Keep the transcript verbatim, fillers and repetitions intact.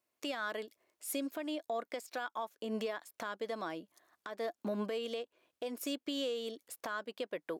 ത്തിയാറിൽ symphony orchestra of India സ്ഥാപിതമായി. അത് മുംബൈയിലെ N C P എയിൽ സ്ഥാപിക്കപ്പെട്ടു.